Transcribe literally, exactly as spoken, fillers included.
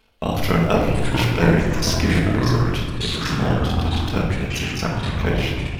After an early trip there in the ski resort, it was not to determine its exact location.